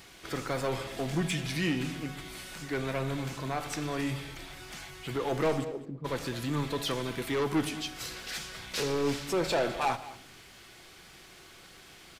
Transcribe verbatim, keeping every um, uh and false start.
który kazał obrócić drzwi generalnemu wykonawcy, no i żeby obrobić, odblokować te drzwi, no to trzeba najpierw je obrócić. Co ja chciałem? A!